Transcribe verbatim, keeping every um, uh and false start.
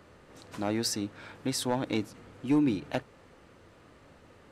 Now you see this one is Yumi.